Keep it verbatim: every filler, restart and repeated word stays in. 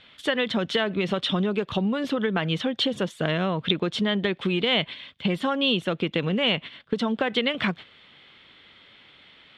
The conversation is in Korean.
확산을 저지하기 위해서 전역에 검문소를 많이 설치했었어요. 그리고 지난달 구 일에 대선이 있었기 때문에 그 전까지는 각